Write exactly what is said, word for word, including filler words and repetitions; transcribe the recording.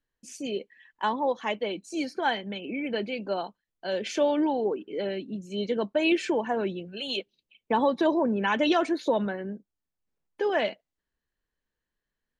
系，然后还得计算每日的这个呃收入，呃以及这个杯数还有盈利，然后最后你拿着钥匙锁门。对。